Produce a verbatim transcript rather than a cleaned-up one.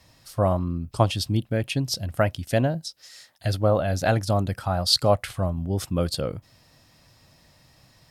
from Conscious Meat Merchants and Frankie Fenners, as well as Alexander Kyle Scott from Wolf Moto.